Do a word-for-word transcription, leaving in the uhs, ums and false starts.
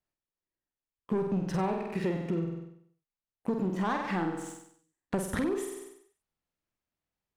Guten Tag, Gretel. Guten Tag, Hans. Was bringst